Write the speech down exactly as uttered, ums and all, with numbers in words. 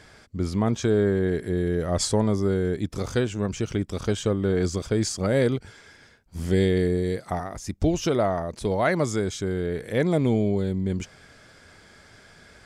בזמן שהאסון הזה התרחש וממשיך להתרחש על אזרחי ישראל, והסיפור של הצהריים הזה שאין לנו...